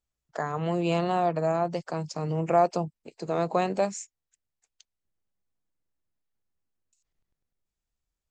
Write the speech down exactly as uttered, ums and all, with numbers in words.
Acá muy bien, la verdad, descansando un rato. ¿Y tú qué me cuentas?